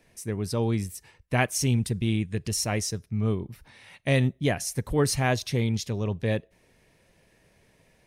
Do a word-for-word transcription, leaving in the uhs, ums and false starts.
There was always, that seemed to be the decisive move. And yes, the course has changed a little bit.